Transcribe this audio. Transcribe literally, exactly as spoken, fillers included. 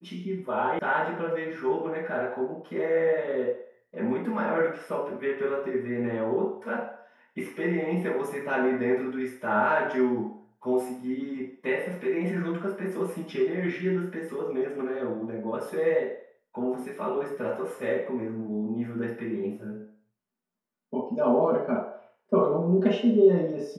que vai tarde pra ver jogo, né, cara? Como que é é muito maior do que só ver pela T V, né? É outra experiência você estar ali dentro do estádio, conseguir ter essa experiência junto com as pessoas, sentir a energia das pessoas mesmo, né? O negócio é, como você falou, estratosférico mesmo, o nível da experiência, né? Pô, que da hora, cara. Então, eu nu- nunca cheguei aí, assim,